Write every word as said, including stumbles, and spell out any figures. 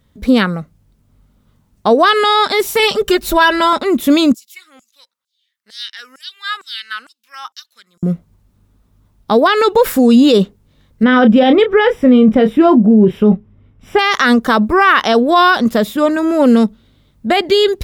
piano. Ɔwɔ no nse nketewa no ntumi ntiti ho mpo na awura mu ama na no bro akɔnimu. Ɔwɔ no bufu yie na ɔde anibra sini ntasuo gu so sɛ anka bra ɛwɔ ntasuo no mu no bedi